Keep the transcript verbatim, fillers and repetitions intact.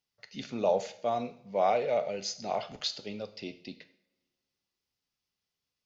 aktiven Laufbahn war er als Nachwuchstrainer tätig.